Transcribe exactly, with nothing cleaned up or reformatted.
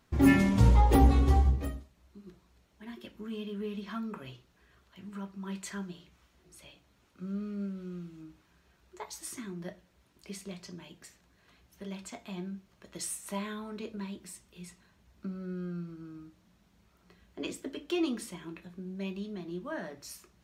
When I get really, really hungry, I rub my tummy and say, mmm. That's the sound that this letter makes. It's the letter M, but the sound it makes is mmm. And it's the beginning sound of many, many words.